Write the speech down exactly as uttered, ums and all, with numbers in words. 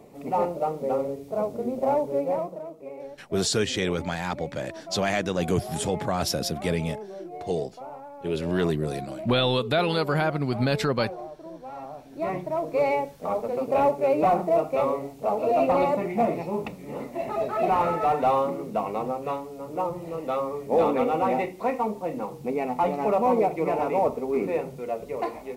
was associated with my Apple Pay. So I had to like go through this whole process of getting it pulled. It was really, really annoying. Well, that'll never happen with Metro by...